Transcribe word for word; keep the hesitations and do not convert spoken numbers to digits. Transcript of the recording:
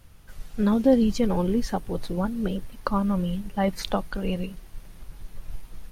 Now the region only supports one main economy: livestock rearing.